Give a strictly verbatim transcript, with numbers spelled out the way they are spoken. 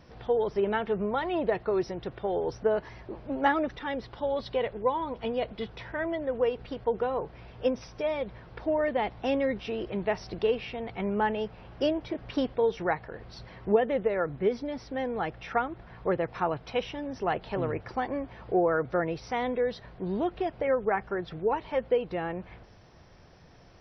polls, the amount of money that goes into polls, the amount of times polls get it wrong and yet determine the way people go. Instead, pour that energy, investigation, and money into people's records, whether they're businessmen like Trump or they're politicians like Hillary Clinton or Bernie Sanders. Look at their records. What have they done?